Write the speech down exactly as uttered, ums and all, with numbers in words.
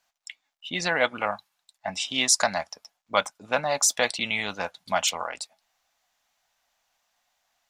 He's a regular, and he is connected, but then I expect you knew that much already.